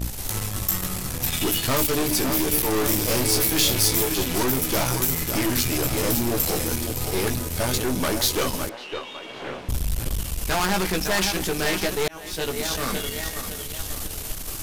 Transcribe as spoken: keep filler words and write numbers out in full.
With confidence in the authority and sufficiency of the Word of God, here's the Emmanuel Pulpit and Pastor Mike Stone. Now I have a confession to make at the outset of the sermon.